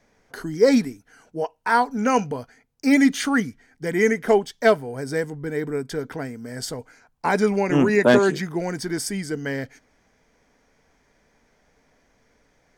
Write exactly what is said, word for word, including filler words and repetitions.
creating will outnumber any tree that any coach ever has ever been able to, to acclaim, man. So I just want to mm, re-encourage you. you going into this season, man.